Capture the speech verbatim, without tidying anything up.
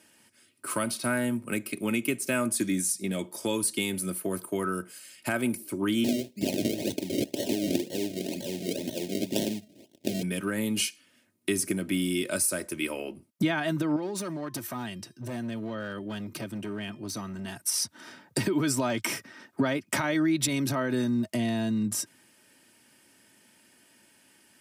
crunch time, when it when it gets down to these, you know, close games in the fourth quarter, having three in the mid-range is going to be a sight to behold. Yeah, and the roles are more defined than they were when Kevin Durant was on the Nets. It was like, right, Kyrie, James Harden, and